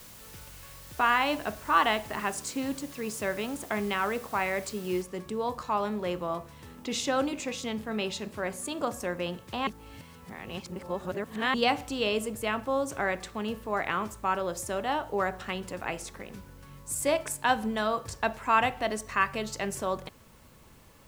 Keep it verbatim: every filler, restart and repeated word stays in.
Five, a product that has two to three servings are now required to use the dual column label to show nutrition information for a single serving, and the F D A's examples are a twenty-four ounce bottle of soda or a pint of ice cream. Six, of note, a product that is packaged and sold